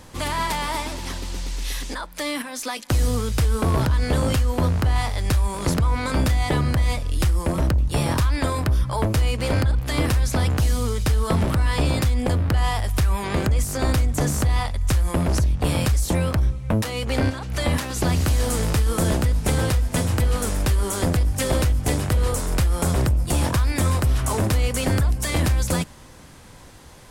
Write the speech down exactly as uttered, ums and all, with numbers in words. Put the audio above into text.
That nothing hurts like you do. I knew you were bad news moment that I met you. Yeah, I know. Oh baby, nothing hurts like you do. I'm crying in the bathroom, listening to sad tunes. Yeah, it's true. Baby, nothing hurts like you do. Yeah, I know. Oh baby, nothing hurts like